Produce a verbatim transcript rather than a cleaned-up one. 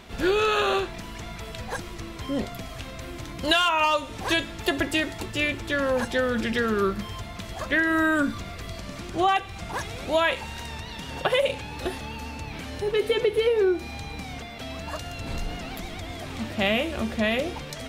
No! What? What? Wait! Okay, okay.